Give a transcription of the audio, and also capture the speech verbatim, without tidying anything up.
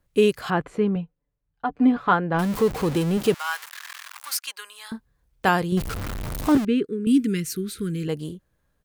एक हादसे में अपने खानदान को खो देने के बाद उसकी दुनिया तारीक और बेउम्मीद महसूस होने लगी।